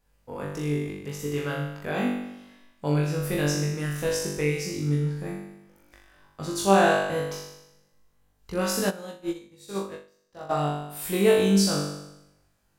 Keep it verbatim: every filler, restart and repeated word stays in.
Og at det, hvis det er det, man gør, ikke? Hvor man ligesom finder sin lidt mere faste base i mennesker, ikke? Og så tror jeg, at det var også det der med, at vi så, at der var flere ensomme